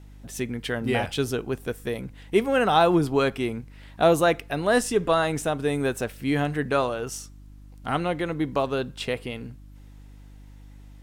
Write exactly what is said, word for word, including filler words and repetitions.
signature and yeah. matches it with the thing. Even when I was working, I was like, unless you're buying something that's a few hundred dollars, I'm not going to be bothered checking